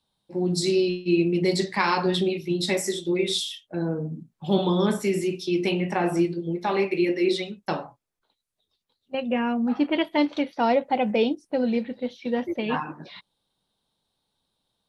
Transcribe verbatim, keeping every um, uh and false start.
pude me dedicar dois mil e vinte a esses dois uh, romances e que tem me trazido muita alegria desde então. Legal, muito interessante essa história. Parabéns pelo livro ter sido aceito. Obrigada.